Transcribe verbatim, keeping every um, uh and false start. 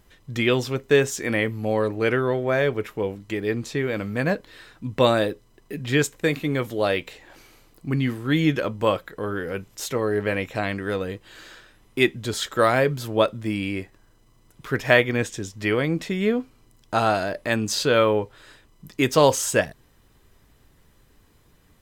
deals with this in a more literal way, which we'll get into in a minute. But just thinking of, like, when you read a book or a story of any kind, really, it describes what the protagonist is doing to you. Uh, and so it's all set.